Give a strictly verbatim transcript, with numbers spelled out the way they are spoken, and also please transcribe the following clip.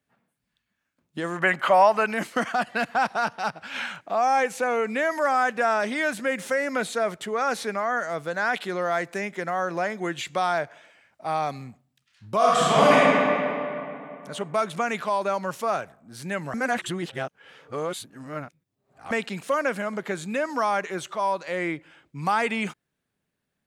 You ever been called a Nimrod? All right, so Nimrod, uh, he is made famous of to us in our uh, vernacular, I think, in our language by um, Bugs Bunny. That's what Bugs Bunny called Elmer Fudd. It's Nimrod. Making fun of him because Nimrod is called a mighty